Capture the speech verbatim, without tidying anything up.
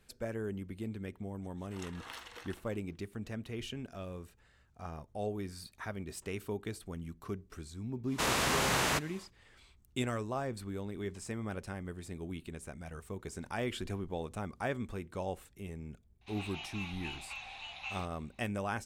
better and you begin to make more and more money, and you're fighting a different temptation of uh, always having to stay focused when you could presumably pursue opportunities. In our lives, we only we have the same amount of time every single week, and it's that matter of focus. And I actually tell people all the time, I haven't played golf in over two years. Um, and the last